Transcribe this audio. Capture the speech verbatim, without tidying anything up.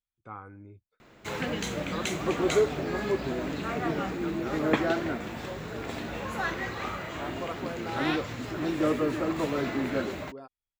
anni. Ancora quella